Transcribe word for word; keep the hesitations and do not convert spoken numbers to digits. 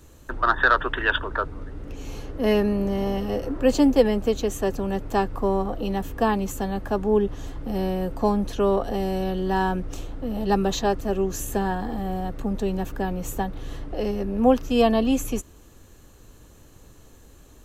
Buonasera a tutti gli ascoltatori. Eh, recentemente c'è stato un attacco in Afghanistan, a Kabul, eh, contro eh, la, eh, l'ambasciata russa eh, appunto in Afghanistan. Eh, molti analisti